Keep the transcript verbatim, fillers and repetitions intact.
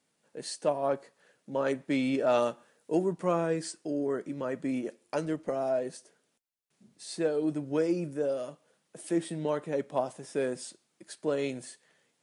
a stock might be uh, overpriced or it might be underpriced. So the way the efficient market hypothesis explains